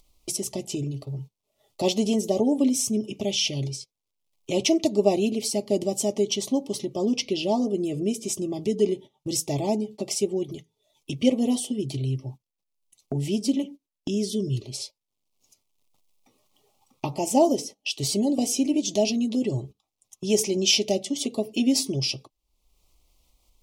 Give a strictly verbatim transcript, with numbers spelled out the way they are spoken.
вместе с Котельниковым. Каждый день здоровались с ним и прощались. И о чем-то говорили, всякое двадцатое число после получки жалования вместе с ним обедали в ресторане, как сегодня, и первый раз увидели его. Увидели и изумились. Оказалось, что Семен Васильевич даже не дурен, если не считать усиков и веснушек.